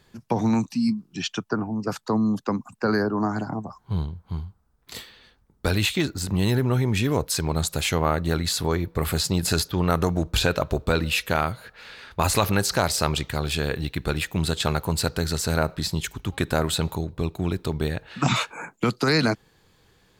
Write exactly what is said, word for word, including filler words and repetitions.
pohnutý, když to ten Honza v tom, v tom ateliéru nahrává. Hmm, hmm. Pelíšky změnily mnohým život. Simona Stašová dělí svoji profesní cestu na dobu před a po pelíškách. Václav Neckář sám říkal, že díky pelíškům začal na koncertech zase hrát písničku Tu kytaru jsem koupil kvůli tobě. No, no to je na